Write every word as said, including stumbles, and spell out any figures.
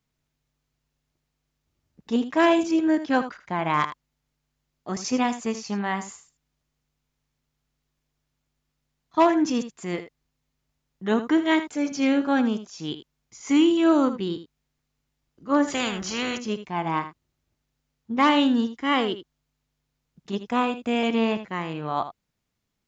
議会事務局からお知らせします。本日、ろくがつじゅうごにち水曜日ごぜんじゅうじからだいにかい議会定例会を